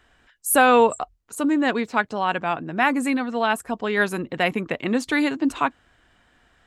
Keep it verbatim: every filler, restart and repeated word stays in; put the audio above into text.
So something that we've talked a lot about in the magazine over the last couple of years, and I think the industry has been talking